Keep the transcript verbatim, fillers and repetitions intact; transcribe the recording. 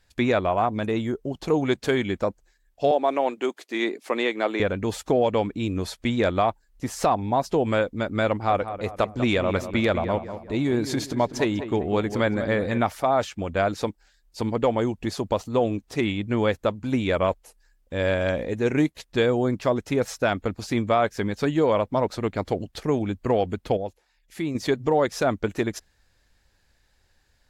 spelarna, men det är ju otroligt tydligt att har man någon duktig från egna leden, då ska de in och spela tillsammans då med, med, med de här etablerade spelarna. Det är ju systematik och, och liksom en, en affärsmodell som, som de har gjort i så pass lång tid nu och etablerat eh, ett rykte och en kvalitetsstämpel på sin verksamhet som gör att man också då kan ta otroligt bra betalt. Finns ju ett bra exempel till exempel